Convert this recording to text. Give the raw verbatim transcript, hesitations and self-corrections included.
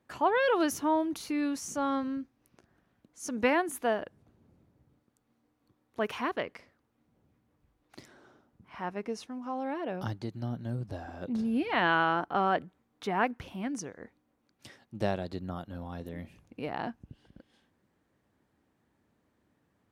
Colorado is home to some some bands that like Havoc. Havoc is from Colorado. I did not know that. Yeah. Uh, Jag Panzer. That I did not know either. Yeah.